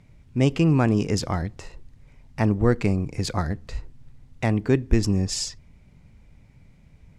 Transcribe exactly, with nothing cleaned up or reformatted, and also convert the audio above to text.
Making money is art, and working is art, and good business